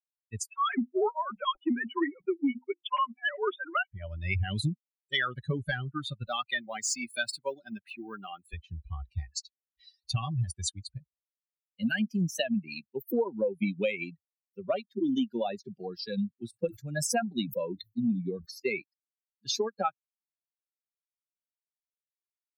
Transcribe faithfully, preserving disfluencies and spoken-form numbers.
It's time for our documentary of the week with Tom Powers and Raphael Nahausen. They are the co-founders of the Doc N Y C Festival and the Pure Nonfiction Podcast. Tom has this week's pick. In nineteen seventy, before Roe v. Wade, the right to a legalized abortion was put to an assembly vote in New York State. The short doc